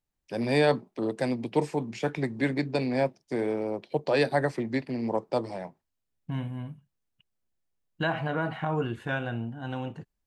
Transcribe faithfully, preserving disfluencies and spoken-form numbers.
لإن هي ب كانت بترفض بشكل كبير جدًا إن هي ت تحُط أي حاجة في البيت من مرتبها يعني. مهم. لا احنا بقى نحاول فعلا انا وانت